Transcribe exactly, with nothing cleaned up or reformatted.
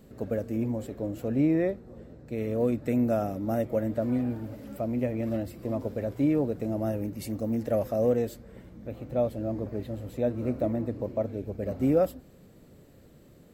El cooperativismo se consolide, que hoy tenga más de cuarenta mil familias viviendo en el sistema cooperativo, que tenga más de veinticinco mil trabajadores registrados en el Banco de Previsión Social directamente por parte de cooperativas.